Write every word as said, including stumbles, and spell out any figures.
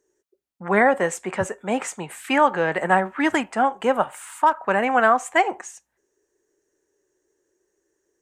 wear this because it makes me feel good and I really don't give a fuck what anyone else thinks.